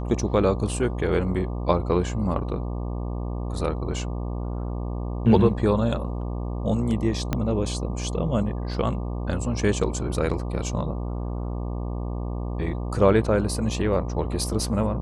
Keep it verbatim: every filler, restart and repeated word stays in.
Türk'le çok alakası yok ya. Benim bir arkadaşım vardı. Kız arkadaşım. O Hı da hı. piyanoya on yedi yaşında mı ne başlamıştı ama hani şu an en son şeye çalışıyordu. Biz ayrıldık gerçi ona da. E, kraliyet ailesinin şeyi varmış. Orkestrası mı ne var?